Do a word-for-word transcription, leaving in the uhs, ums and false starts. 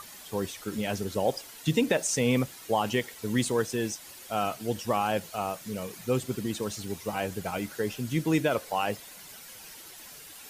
regulatory scrutiny as a result. Do you think that same logic, the resources uh, will drive, uh, you know, those with the resources will drive the value creation? Do you believe that applies?